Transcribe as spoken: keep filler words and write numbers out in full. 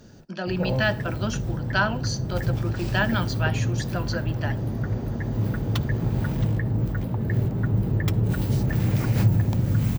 delimitat per dos portals, tot aprofitant els baixos dels habitants.